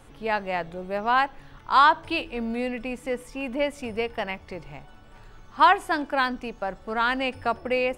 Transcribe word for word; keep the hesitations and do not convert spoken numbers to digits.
किया गया दुर्व्यवहार आपकी इम्यूनिटी से सीधे सीधे कनेक्टेड है। हर संक्रांति पर पुराने कपड़े,